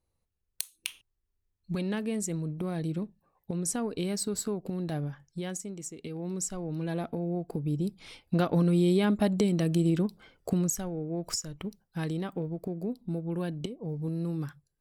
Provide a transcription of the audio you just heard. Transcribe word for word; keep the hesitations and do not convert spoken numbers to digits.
Bwe nagenze mu ddwaliro, omusawo eyasoose okundaba yansindise ew'omusawo omulala owookubiri nga ono ye yampadde endagiriro ku musawo owookusatu alina obukugu mu bulwadde obunnuma.